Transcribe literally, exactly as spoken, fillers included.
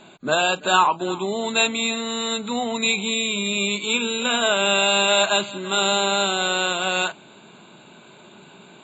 ما تعبدون من دونه إلا أسماء